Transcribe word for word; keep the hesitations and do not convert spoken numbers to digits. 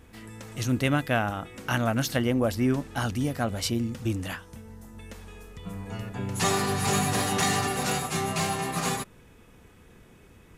És un tema que en la nostra llengua es diu El dia que el vaixell vindrà.